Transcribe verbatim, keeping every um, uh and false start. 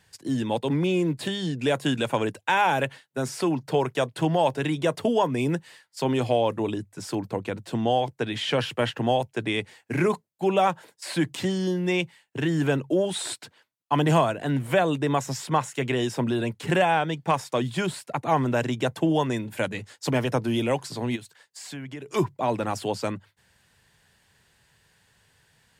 i mat. Och min tydliga, tydliga favorit är den soltorkad tomat rigatonin, som ju har då lite soltorkade tomater, det är körsbärstomater, det är rucola, zucchini, riven ost. Ja, men ni hör, en väldigt massa smaskiga grejer som blir en krämig pasta. Just att använda rigatonin, Freddy, som jag vet att du gillar också, som just suger upp all den här såsen.